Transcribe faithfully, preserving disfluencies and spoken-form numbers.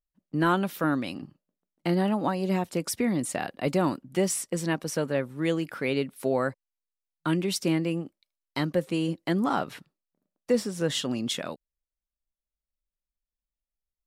non-affirming. And I don't want you to have to experience that. I don't. This is an episode that I've really created for understanding, empathy, and love. This is the Chalene Show.